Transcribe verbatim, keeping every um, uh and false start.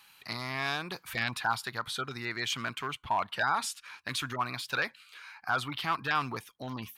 and fantastic episode of the Aviation Mentors podcast. Thanks for joining us today. As we count down with only